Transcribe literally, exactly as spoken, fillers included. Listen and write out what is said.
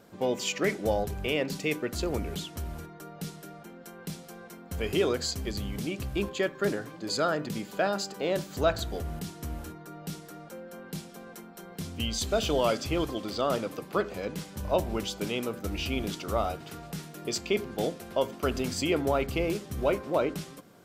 both straight-walled and tapered cylinders. The Helix is a unique inkjet printer designed to be fast and flexible. The specialized helical design of the printhead, of which the name of the machine is derived, is capable of printing C M Y K white-white,